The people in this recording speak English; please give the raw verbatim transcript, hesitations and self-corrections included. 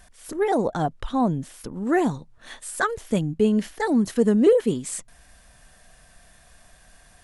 Thrill upon thrill. Something being filmed for the movies.